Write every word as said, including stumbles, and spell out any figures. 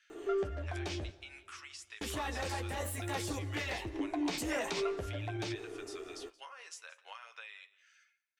have actually increased their prices. They want one, yeah. Not feeling the benefits of this. Why is that? Why are they